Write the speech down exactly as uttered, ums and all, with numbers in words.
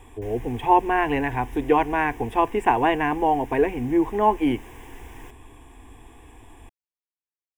โอ้ผมชอบมากเลยนะครับสุดยอดมากผมชอบที่สระว่ายน้ำมองออกไปแล้วเห็นวิวข้างนอกอีก